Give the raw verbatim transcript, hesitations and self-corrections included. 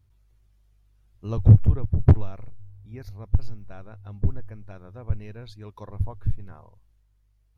La cultura popular hi és representada amb una cantada d'havaneres i el correfoc final.